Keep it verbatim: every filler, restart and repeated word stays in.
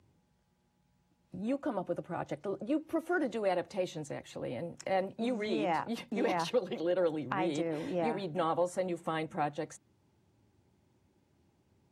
you come up with a project. You prefer to do adaptations, actually, and, and you read. Yeah. You, you yeah. actually literally read. I do, yeah. You read novels and you find projects.